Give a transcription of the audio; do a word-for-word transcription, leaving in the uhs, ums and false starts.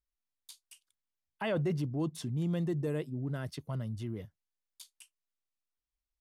Ayodeji bụ otu n'ime ndị dere iwu na-achịkwa Naịjirịa.